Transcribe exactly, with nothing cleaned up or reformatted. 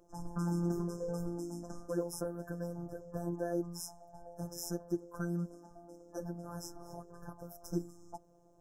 We also recommend band-aids, antiseptic cream, and a nice hot cup of tea.